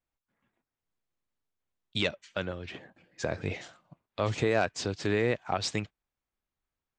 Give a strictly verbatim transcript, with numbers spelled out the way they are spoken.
Yep, a node. Exactly. Okay, yeah. So today I was thinking